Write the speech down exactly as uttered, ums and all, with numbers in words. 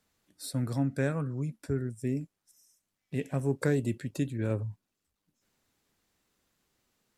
Son grand-père, Louis Peulvey, est avocat et député du Havre.